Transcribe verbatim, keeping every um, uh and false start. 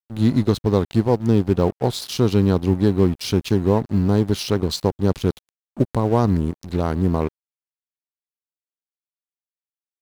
i Gospodarki Wodnej wydał ostrzeżenia drugiego i trzeciego najwyższego stopnia przed upałami dla niemal